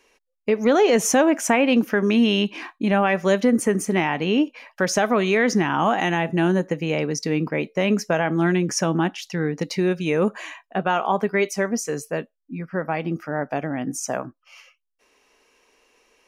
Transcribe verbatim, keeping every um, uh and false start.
It really is so exciting for me. You know, I've lived in Cincinnati for several years now, and I've known that the V A was doing great things, but I'm learning so much through the two of you about all the great services that you're providing for our veterans. So